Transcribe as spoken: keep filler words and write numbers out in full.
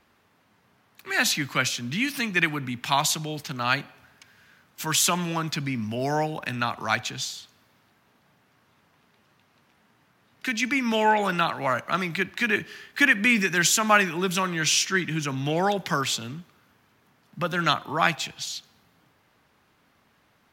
Let me ask you a question. Do you think that it would be possible tonight for someone to be moral and not righteous? Could you be moral and not right? I mean, could, could, it, could it be that there's somebody that lives on your street who's a moral person, but they're not righteous?